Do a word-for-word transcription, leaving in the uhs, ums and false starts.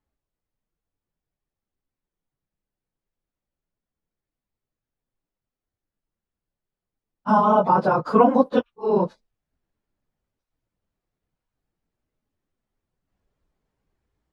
아, 맞아. 그런 것들도,